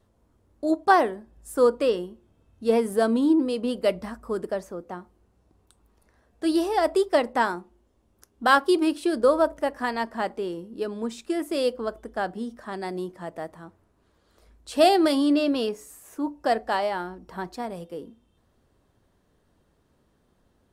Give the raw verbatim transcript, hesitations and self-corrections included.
ऊपर सोते यह ज़मीन में भी गड्ढा खोदकर सोता। तो यह अति करता, बाकी भिक्षु दो वक्त का खाना खाते, यह मुश्किल से एक वक्त का भी खाना नहीं खाता था। छः महीने में सूख कर काया ढांचा रह गई।